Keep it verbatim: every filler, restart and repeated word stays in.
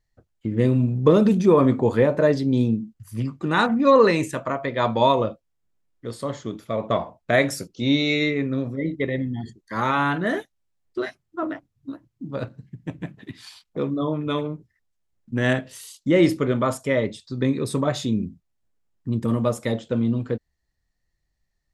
E vem um bando de homem correr atrás de mim, vi- na violência para pegar a bola, eu só chuto. Falo, tá, ó, pega isso aqui, não vem querer me machucar, né? Leva, leva, leva. Eu não, não, né? E é isso, por exemplo, basquete, tudo bem, eu sou baixinho. Então, no basquete também nunca.